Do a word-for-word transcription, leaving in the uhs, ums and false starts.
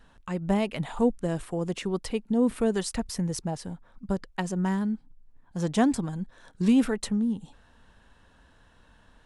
I beg and hope, therefore, that you will take no further steps in this matter, but as a man, as a gentleman, leave her to me."